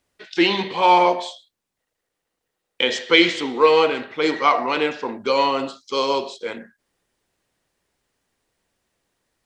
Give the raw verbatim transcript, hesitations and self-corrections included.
theme parks, and space to run and play without running from guns, thugs, and